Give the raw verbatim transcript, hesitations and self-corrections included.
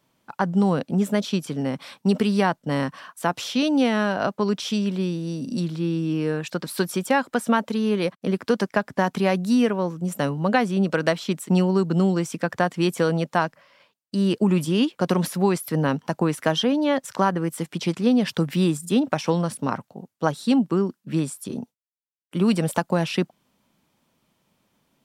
одно незначительное, неприятное сообщение получили или что-то в соцсетях посмотрели, или кто-то как-то отреагировал, не знаю, в магазине продавщица не улыбнулась и как-то ответила не так. И у людей, которым свойственно такое искажение, складывается впечатление, что весь день пошел на смарку. Плохим был весь день. Людям с такой ошибкой